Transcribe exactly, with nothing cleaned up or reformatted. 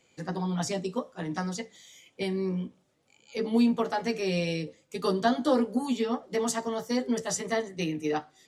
se está tomando un asiático, calentándose, eh, es muy importante que, que con tanto orgullo demos a conocer nuestras señas de identidad.